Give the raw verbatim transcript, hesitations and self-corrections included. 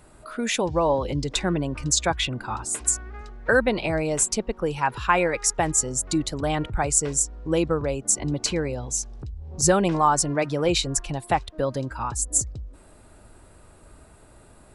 crucial role in determining construction costs. Urban areas typically have higher expenses due to land prices, labor rates, and materials. Zoning laws and regulations can affect building costs.